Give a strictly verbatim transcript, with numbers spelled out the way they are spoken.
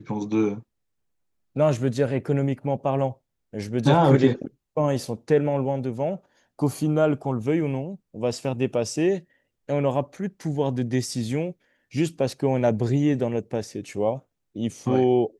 Dépense de... Non, je veux dire économiquement parlant. Je veux dire Ah, que les ok. pains, ils sont tellement loin devant qu'au final, qu'on le veuille ou non, on va se faire dépasser et on n'aura plus de pouvoir de décision juste parce qu'on a brillé dans notre passé, tu vois. Il Ouais. faut